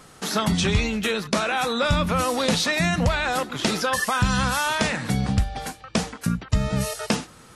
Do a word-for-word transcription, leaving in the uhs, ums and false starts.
Some changes, but I love her, wishing well, 'cause she's so fine.